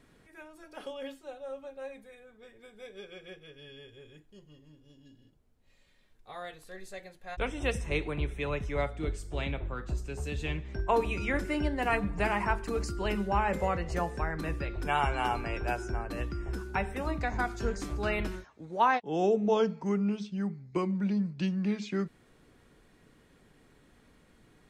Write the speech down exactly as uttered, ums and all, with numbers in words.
three thousand dollars out of an idea. Alright, it's thirty seconds past. Don't you just hate when you feel like you have to explain a purchase decision? Oh, you, you're thinking that I that I have to explain why I bought a Gelfire Mythic. Nah, nah, mate, that's not it. I feel like I have to explain why- Oh my goodness, you bumbling dingus, you're-